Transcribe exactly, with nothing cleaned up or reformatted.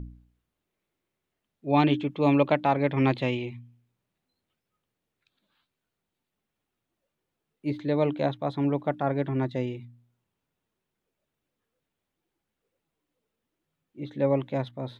One is to to हम लोग का टारगेट होना चाहिए। इस लेवल के आसपास हम लोग का टारगेट होना चाहिए, इस लेवल के आसपास।